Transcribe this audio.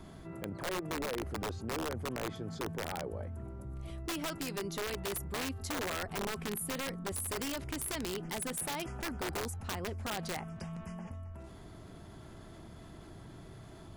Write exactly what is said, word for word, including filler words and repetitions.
and pave the way for this new information superhighway. We hope you've enjoyed this brief tour and will consider the City of Kissimmee as a site for Google's pilot project.